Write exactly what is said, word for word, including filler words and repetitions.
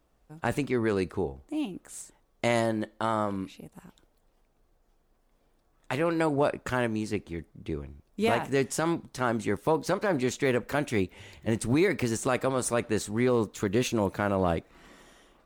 I think you're really cool. Thanks. And um, I appreciate that. I don't know what kind of music you're doing. Yeah. Like there's sometimes you're folk, sometimes you're straight up country, and it's weird because it's like almost like this real traditional kind of like